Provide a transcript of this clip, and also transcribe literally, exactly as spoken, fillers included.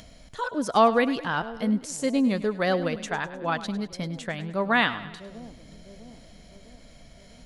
Tot was already up and sitting near the railway track watching the tin train go round.